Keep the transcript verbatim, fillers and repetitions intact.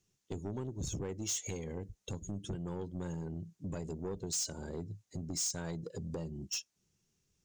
A woman with reddish hair talking to an old man by the waterside and beside a bench.